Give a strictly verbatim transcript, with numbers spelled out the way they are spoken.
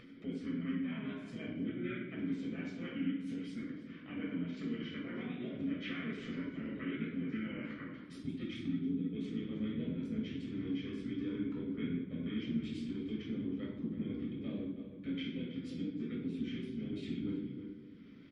Посвобождала свободное от государства и собственность. Об этом всего лишь напомнила в начале сюжетного полета Путина. Спустя четыре года после Евромайдана значительная часть медиарынка Украины по-прежнему сосредоточена в руках крупного капитала. Как считают эксперты, это существенно усиливает